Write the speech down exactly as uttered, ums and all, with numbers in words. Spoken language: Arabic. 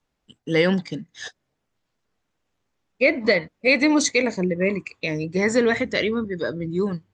لا يمكن. جدا، هي دي مشكلة، خلي بالك يعني الجهاز الواحد تقريبا بيبقى مليون.